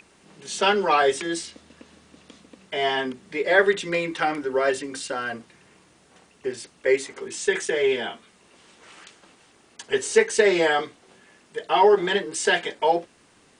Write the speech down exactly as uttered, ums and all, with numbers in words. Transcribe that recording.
the sun rises, and the average mean time of the rising sun is basically six A M At six A M, the hour, minute, and second